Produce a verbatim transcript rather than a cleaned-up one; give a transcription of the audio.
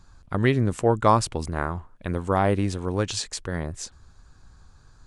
I'm reading the four Gospels now and the varieties of religious experience.